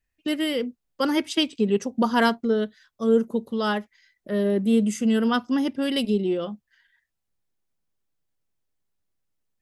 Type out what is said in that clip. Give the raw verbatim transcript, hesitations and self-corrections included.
Yemekleri bana hep şey geliyor. Çok baharatlı, ağır kokular e, diye düşünüyorum. Aklıma hep öyle geliyor.